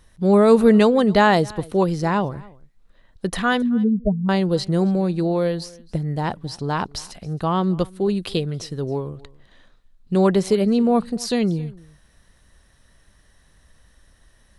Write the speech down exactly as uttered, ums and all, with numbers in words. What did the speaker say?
Moreover, no one dies before his hour. The time you leave behind was no more yours than that was lapsed and gone before you came into the world, nor does it any more concern you.